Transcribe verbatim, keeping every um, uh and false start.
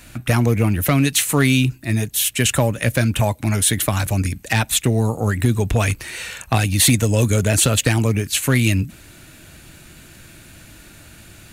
Download it on your phone. It's free, and it's just called F M Talk one oh six point five on the App Store or at Google Play. Uh, you see the logo. That's us. Download it. It's free, and